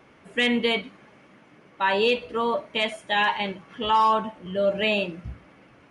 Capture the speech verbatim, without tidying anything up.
befriended Pietro Testa and Claude Lorraine.